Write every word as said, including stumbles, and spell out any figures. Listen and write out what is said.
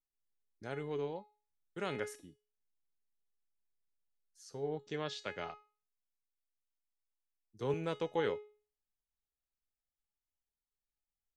なるほど。フランが好き。そうきましたか。どんなとこよ。